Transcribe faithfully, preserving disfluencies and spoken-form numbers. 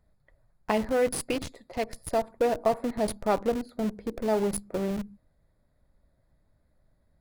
I heard speech-to-text software often has problems when people are whispering.